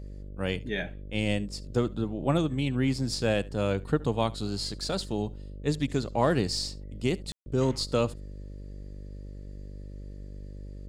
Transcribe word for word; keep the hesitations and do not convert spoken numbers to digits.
right? Yeah. And the, the one of the main reasons that uh, CryptoVoxels is successful is because artists get to build stuff